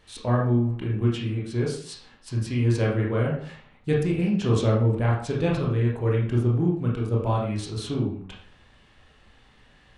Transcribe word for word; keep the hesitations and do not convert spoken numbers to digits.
are moved in which he exists, since he is everywhere, yet the angels are moved accidentally according to the movement of the bodies assumed.